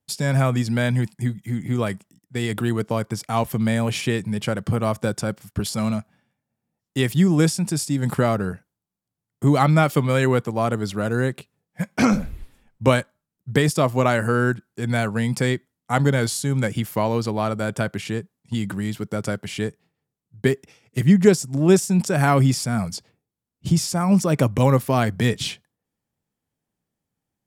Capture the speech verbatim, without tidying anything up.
understand how these men who, who, who, who like, they agree with like this alpha male shit and they try to put off that type of persona. If you listen to Steven Crowder, who I'm not familiar with a lot of his rhetoric, but based off what I heard in that Ring tape, I'm going to assume that he follows a lot of that type of shit. He agrees with that type of shit. But if you just listen to how he sounds, he sounds like a bona fide bitch.